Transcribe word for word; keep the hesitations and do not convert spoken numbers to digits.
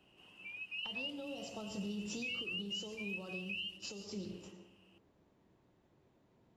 I didn't know responsibility could be so rewarding, so sweet.